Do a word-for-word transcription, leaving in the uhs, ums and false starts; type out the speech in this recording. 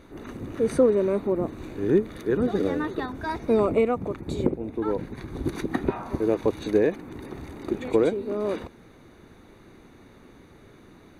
え、そうじゃない、ほら。え、エラじゃない。いや、エラこっち。本当だ。エラこっちで。口これ。違う。